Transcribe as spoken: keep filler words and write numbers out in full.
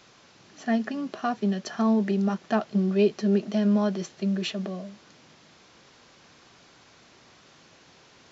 cycling paths in the town will be marked out in red to make them more distinguishable